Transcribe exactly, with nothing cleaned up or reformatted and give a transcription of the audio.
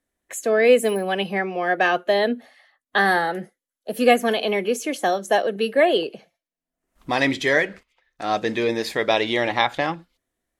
stories and we want to hear more about them. Um, if you guys want to introduce yourselves, that would be great. My name is Jared. Uh, I've been doing this for about a year and a half now.